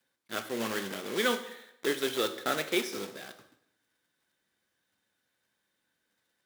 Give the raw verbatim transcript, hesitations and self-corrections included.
Not for one reason or another. We don't, there's, there's a ton of cases of that.